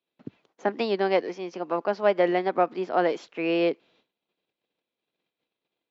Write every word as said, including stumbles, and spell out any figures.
Something you don't get to see in Singapore, because why the landed properties all like straight.